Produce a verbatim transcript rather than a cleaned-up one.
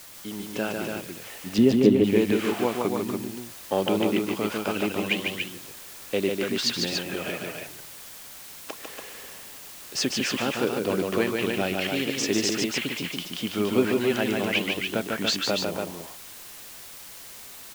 Imitable, dire qu'elle vivait de foi comme nous, en donner des preuves par l'Évangile. Elle est plus mère que reine. Ce qui frappe dans le poème qu'elle va écrire, c'est l'esprit critique qui veut revenir à l'Évangile, pas plus, pas moins.